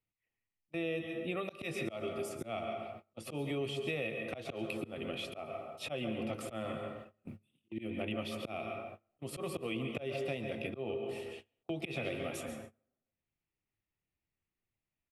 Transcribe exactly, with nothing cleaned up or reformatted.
で、いろんなケースがあるんですが、創業して会社が大きくなりました。社員もたくさんいるようになりました。もうそろそろ引退したいんだけど、後継者がいません。